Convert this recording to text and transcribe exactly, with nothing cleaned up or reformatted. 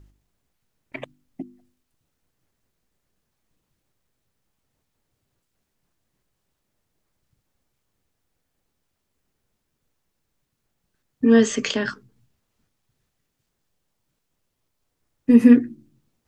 Ouais, c'est clair. Mhm.